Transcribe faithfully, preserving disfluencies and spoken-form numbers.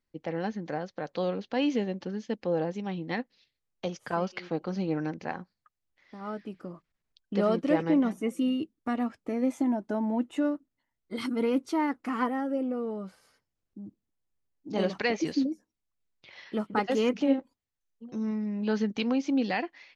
quitaron las entradas para todos los países, entonces te podrás imaginar el caos que fue Sí, conseguir una entrada. caótico. Lo otro es que no Definitivamente. sé si para ustedes se notó mucho la brecha cara de los, De de los los precios. precios, los Verás paquetes. que mm, lo sentí muy similar.